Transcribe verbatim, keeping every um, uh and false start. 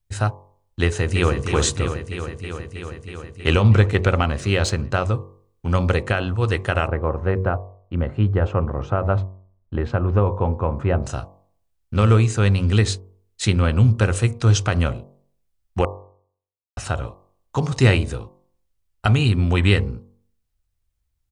le cedió el puesto. El hombre que permanecía sentado, un hombre calvo de cara regordeta y mejillas sonrosadas, le saludó con confianza. No lo hizo en inglés, sino en un perfecto español. Bueno, Lázaro, ¿cómo te ha ido? A mí muy bien.